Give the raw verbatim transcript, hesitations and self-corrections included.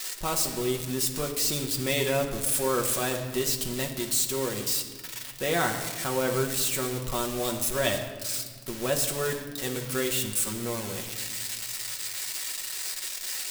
Possibly, this book seems made up of four or five disconnected stories. They are, however, strung upon one thread, the westward immigration from Norway.